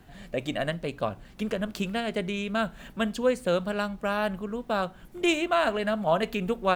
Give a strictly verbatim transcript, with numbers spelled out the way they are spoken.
แต่กินอันนั้นไปก่อนกินกับน้ำขิงน่าจะดีมากมันช่วยเสริมพลังปราณคุณรู้เปล่าดีมากเลยนะหมอเนี่ยกินทุกวัน